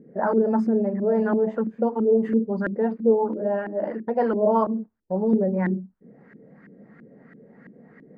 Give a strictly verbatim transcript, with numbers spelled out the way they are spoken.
الأول مثلا من الهواية إن هو يشوف شغله ويشوف مذاكرته، آه، الحاجة اللي وراه عموما يعني.